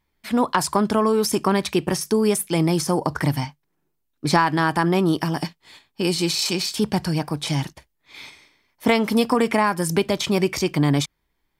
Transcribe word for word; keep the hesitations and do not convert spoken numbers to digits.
a zkontroluju si konečky prstů, jestli nejsou od krve. Žádná tam není, ale ježiš, štípe to jako čert. Frank několikrát zbytečně vykřikne, než